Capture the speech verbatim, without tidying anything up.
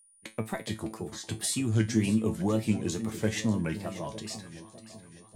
a practical course to pursue her dream of working as a professional makeup artist.